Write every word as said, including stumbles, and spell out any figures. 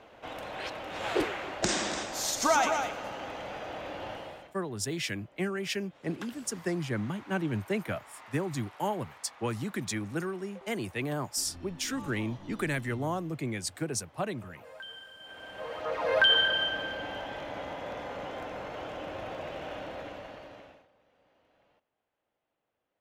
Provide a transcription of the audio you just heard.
Strike! Fertilization, aeration, and even some things you might not even think of. They'll do all of it, while you can do literally anything else. With TruGreen, you can have your lawn looking as good as a putting green.